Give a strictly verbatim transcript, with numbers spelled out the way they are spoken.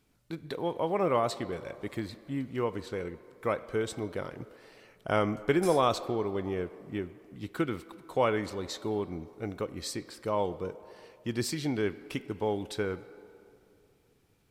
I wanted to ask you about that because you, you obviously had a great personal game, um, but in the last quarter when you you, you could have quite easily scored and, and got your sixth goal, but your decision to kick the ball to